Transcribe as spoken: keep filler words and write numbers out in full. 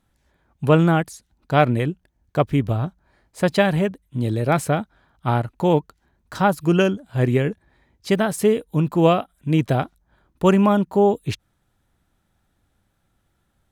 ᱣᱟᱞᱱᱟᱴᱥ, kernel, ᱠᱟᱯᱤᱵᱷᱟ, ᱥᱟᱪᱟᱨᱦᱮᱫ, ᱧᱮᱞᱮ ᱨᱟᱥᱟ ᱟᱨ ᱠᱚᱠ ᱠᱷᱟᱥ ᱜᱩᱞᱟᱹᱞ ᱦᱟᱹᱨᱭᱟᱹᱲ ᱪᱮᱫᱟᱜ ᱥᱮ ᱩᱱᱠᱩᱣᱟᱜ ᱱᱤᱛᱟᱜ ᱯᱚᱨᱤᱢᱟᱱ ᱠᱚ